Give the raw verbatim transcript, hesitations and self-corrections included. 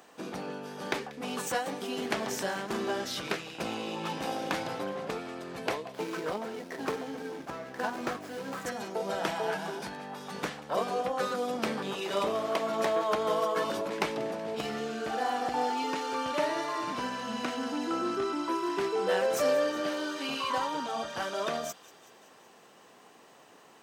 岬の桟橋沖を行く貨物船は黄金色